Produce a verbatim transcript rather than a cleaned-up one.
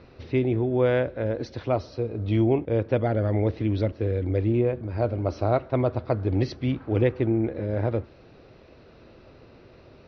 الثاني هو استخلاص الديون تابعنا مع ممثلي وزارة المالية هذا المسار، تم تقدم نسبي ولكن هذا